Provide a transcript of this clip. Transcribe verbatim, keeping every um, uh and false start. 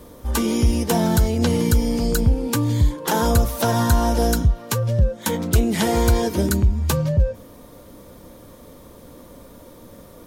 Be thy name, our Father in heaven.